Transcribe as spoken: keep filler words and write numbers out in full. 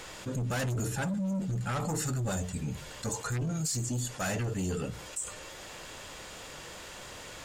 Die beiden Gefangenen und Argo vergewaltigen, doch können sie sich beide wehren.